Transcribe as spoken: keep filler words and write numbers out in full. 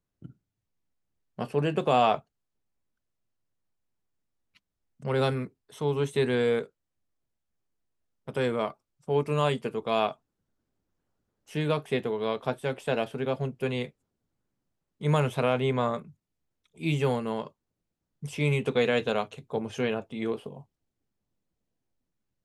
まあ、それとか、俺が想像してる、例えば、フォートナイトとか、中学生とかが活躍したら、それが本当に、今のサラリーマン以上の収入とか得られたら結構面白いなっていう要素。